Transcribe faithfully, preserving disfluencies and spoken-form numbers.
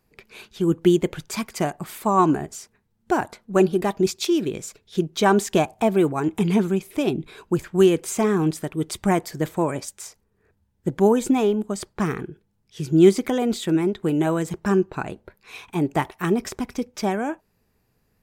He would be the protector of farmers. But when he got mischievous, he'd jump scare everyone and everything with weird sounds that would spread to the forests. The boy's name was Pan. His musical instrument we know as a panpipe. And that unexpected terror?